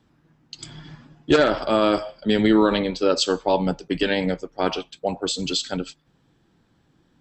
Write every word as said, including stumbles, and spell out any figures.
Yeah, uh, I mean, we were running into that sort of problem at the beginning of the project. One person just kind of